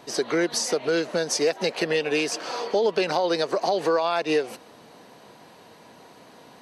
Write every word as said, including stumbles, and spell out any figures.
The groups, the movements, the ethnic communities, all have been holding a whole variety of